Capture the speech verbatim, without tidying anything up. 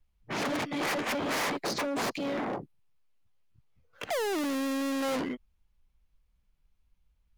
Fortnite a very fixed jump scare.